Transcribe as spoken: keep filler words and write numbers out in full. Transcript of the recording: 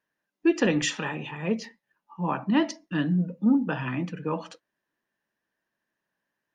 Uteringsfrijheid hâldt net in ûnbeheind rjocht oan.